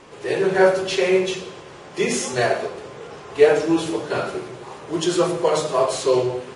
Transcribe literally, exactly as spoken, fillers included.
Then you have to change this method, get rules for country, which is of course not so